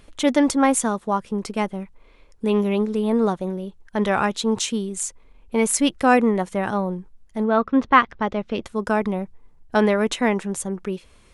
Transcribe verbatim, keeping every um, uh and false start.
pictured them to myself walking together, lingeringly and lovingly, under arching trees, in a sweet garden of their own, and welcomed back by their faithful gardener, on their return from some brief